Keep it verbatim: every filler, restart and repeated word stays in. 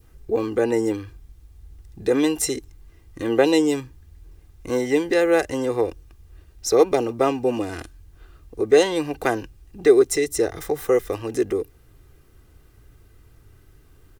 wɔ mbra n'enyim. Dɛm nti, mbra n'enyim, nyɛm biara enyi hɔ. Sɛ ɔba no bambɔ mu a, obiara nyi ho kwan dɛ otiatia afofor fa ho dze do.